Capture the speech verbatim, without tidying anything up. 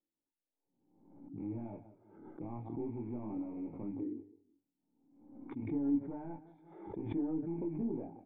We have Gospels of John out on the front gate. You carry tracts to share with people, do that.